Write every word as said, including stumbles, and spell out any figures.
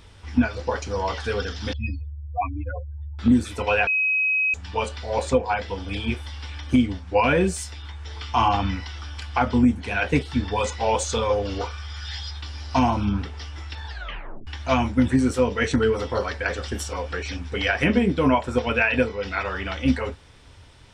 not the parts of the law because they would have mentioned um, you know, news and stuff like that. Was also, I believe, he was. Um, I believe again. I think he was also. Um. Um, when Frieza Celebration, but he wasn't part of like the actual fifth celebration. But yeah, him being thrown off and stuff like that, it doesn't really matter. You know, Inko